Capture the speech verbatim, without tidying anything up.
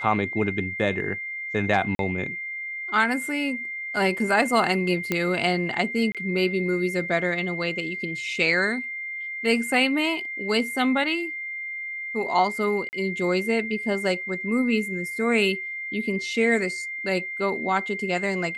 comic would have been better than that moment. Honestly, like, because I saw Endgame too, and I think maybe movies are better in a way that you can share the excitement with somebody who also enjoys it, because like with movies and the story, you can share this, like go watch it together and like